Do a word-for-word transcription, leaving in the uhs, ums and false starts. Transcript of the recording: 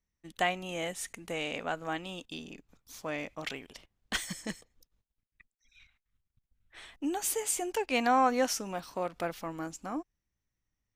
el Tiny Desk de Bad Bunny y fue horrible. No sé, siento que no dio su mejor performance, ¿no?